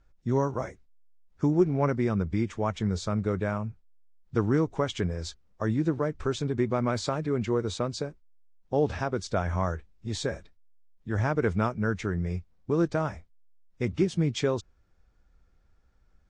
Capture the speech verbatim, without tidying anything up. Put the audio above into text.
You're right. Who wouldn't want to be on the beach watching the sun go down? The real question is, are you the right person to be by my side to enjoy the sunset? Old habits die hard, you said. Your habit of not nurturing me, will it die? It gives me chills.